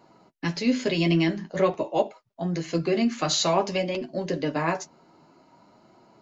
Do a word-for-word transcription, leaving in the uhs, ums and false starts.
Natuerferieningen roppe op om de fergunning foar sâldwinning ûnder de waard te hâlden.